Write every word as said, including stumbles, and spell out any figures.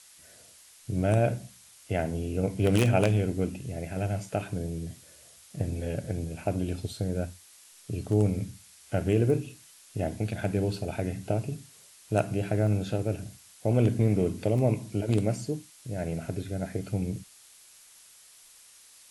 ما يعني يم- يمليه عليه رجولتي. يعني هل انا هستحمل ان ان ان الحد اللي يخصني ده يكون available؟ يعني ممكن حد يبص على حاجه بتاعتي؟ لا، دي حاجه انا مش هقبلها. هما الاتنين دول طالما لم يمسوا، يعني محدش جه ناحيتهم.